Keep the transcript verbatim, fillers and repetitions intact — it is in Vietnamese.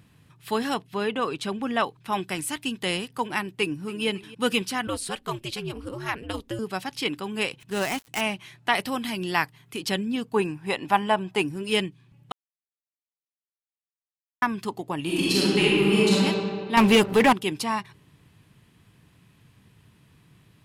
Phối hợp với đội chống buôn lậu, Phòng Cảnh sát Kinh tế, Công an tỉnh Hưng Yên vừa kiểm tra đột xuất công ty trách nhiệm hữu hạn đầu tư và phát triển công nghệ giê ét e tại thôn Hành Lạc, thị trấn Như Quỳnh, huyện Văn Lâm, tỉnh Hưng Yên. Thuộc Cục Quản lý Thị trường tỉnh Hưng Yên cho biết, làm việc với đoàn kiểm tra,